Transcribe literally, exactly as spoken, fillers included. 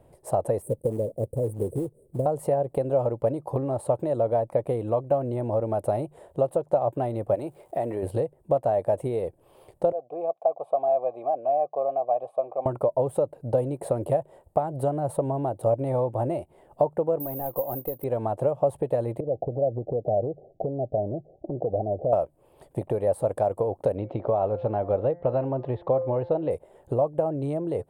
साथै सेप्टेम्बर अट्ठाइसदेखि बाल स्याहार केन्द्रहरू पनि खुल्न सक्ने लगायतका केही लकडाउन नियमहरूमा चाहिँ लचकता अप्नाइने पनि एन्ड्रुजले बताएका थिए। तर दुई हप्ताको समयावधिमा नयाँ कोरोना भाइरस सङ्क्रमणको औसत दैनिक सङ्ख्या पाँचजनासम्ममा झर्ने हो भने अक्टोबर महिनाको अन्त्यतिर मात्र हस्पिटालिटी र खुद्रा विक्रेताहरू खुल्न पाउने उनको भनाइ छ। भिक्टोरिया सरकारको उक्त नीतिको आलोचना गर्दै प्रधानमन्त्री स्कट मोरिसनले लकडाउन नियमले